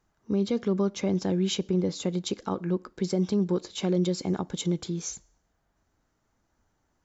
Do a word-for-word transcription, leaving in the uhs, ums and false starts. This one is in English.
Major global trends are reshaping the strategic outlook, presenting both challenges and opportunities.